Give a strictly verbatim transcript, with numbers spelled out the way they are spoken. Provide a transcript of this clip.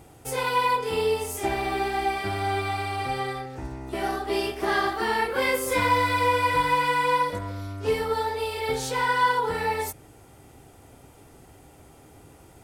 Sandy sand, you'll be covered with sand. You will need a shower.